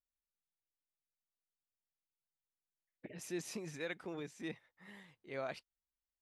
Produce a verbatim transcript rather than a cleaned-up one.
Pra ser sincero com você, eu acho.